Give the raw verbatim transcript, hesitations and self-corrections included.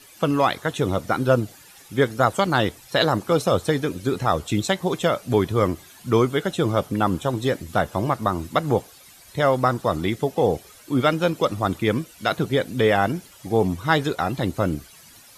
phân loại các trường hợp giãn dân. Việc rà soát này sẽ làm cơ sở xây dựng dự thảo chính sách hỗ trợ bồi thường đối với các trường hợp nằm trong diện giải phóng mặt bằng bắt buộc. Theo Ban Quản lý phố cổ, Ủy ban nhân dân quận Hoàn Kiếm đã thực hiện đề án gồm hai dự án thành phần.